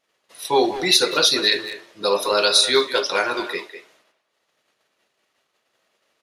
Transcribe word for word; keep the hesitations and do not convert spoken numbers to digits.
Fou vicepresident de la Federació Catalana d'Hoquei.